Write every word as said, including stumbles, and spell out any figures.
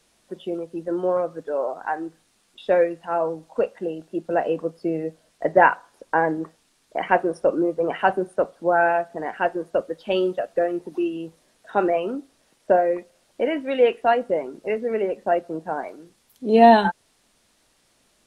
opportunity, the more of a door, and shows how quickly people are able to adapt. And it hasn't stopped moving, it hasn't stopped work, and it hasn't stopped the change that's going to be coming. So it is really exciting. It is a really exciting time. Yeah.